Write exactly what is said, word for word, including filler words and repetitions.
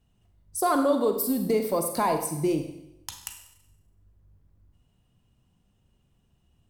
Sun no go too dey for sky today.